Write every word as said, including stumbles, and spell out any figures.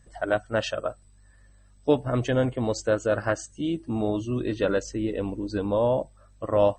تلف نشود. خب همچنان که مستحضر هستید موضوع جلسه امروز ما راه